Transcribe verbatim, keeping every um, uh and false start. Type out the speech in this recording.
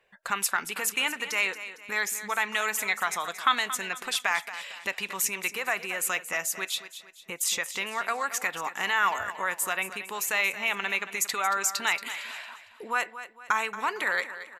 comes from. Because at the end of the day, there's what I'm noticing across all the comments and the pushback that people seem to give ideas like this, which it's shifting a work schedule an hour, or it's letting people say, hey, I'm going to make up these two hours tonight. What I wonder